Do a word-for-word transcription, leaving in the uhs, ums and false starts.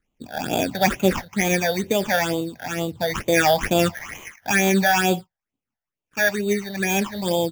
uh, the west coast of Canada. We built our own our own place there also, and uh, Harvey, we were the manager. We'll